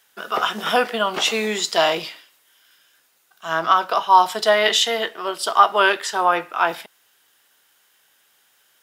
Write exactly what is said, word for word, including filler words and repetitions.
But I'm hoping on Tuesday, um, I've got half a day at shit, well, it's at work, so I, I